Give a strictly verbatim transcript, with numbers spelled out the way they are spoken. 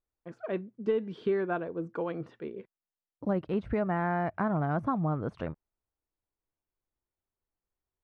I did hear that it was going to be. Like H B O Max, I don't know. It's on one of the streams.